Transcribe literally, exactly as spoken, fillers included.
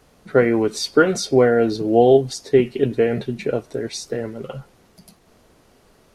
Prey with sprints, whereas wolves take advantage of their stamina.